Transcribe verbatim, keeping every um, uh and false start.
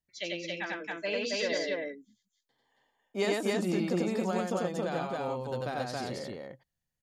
changing conversation. Yes, yes, because we went talking about over the past year.